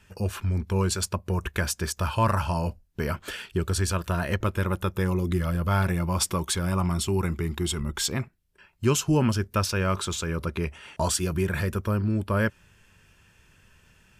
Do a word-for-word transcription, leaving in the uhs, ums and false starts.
of mun toisesta podcastista Harhaoppia, joka sisältää epätervettä teologiaa ja vääriä vastauksia elämän suurimpiin kysymyksiin. Jos huomasit tässä jaksossa jotakin asiavirheitä tai muuta,